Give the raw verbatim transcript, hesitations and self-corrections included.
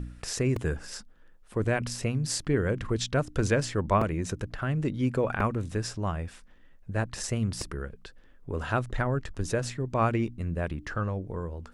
Say this, for that same Spirit which doth possess your bodies at the time that ye go out of this life, that same Spirit will have power to possess your body in that eternal world.